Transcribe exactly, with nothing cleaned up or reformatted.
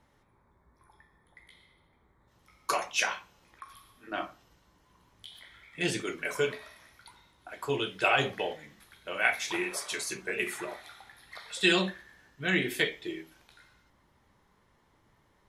Gotcha! No. Here's a good method. I call it dive bombing, though actually it's just a belly flop. Still, very effective.